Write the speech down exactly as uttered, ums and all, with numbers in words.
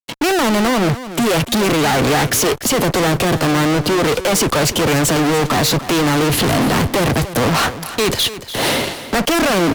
Millainen on tie kirjailijaksi? Siitä tulee kertomaan nyt juuri esikoiskirjansa julkaissut Tiina Lyflellä. Tervetuloa. Kiitos. Mä kerroin